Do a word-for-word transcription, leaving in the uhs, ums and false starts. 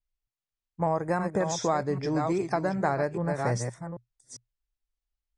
Morgan persuade Judy ad andare ad una festa.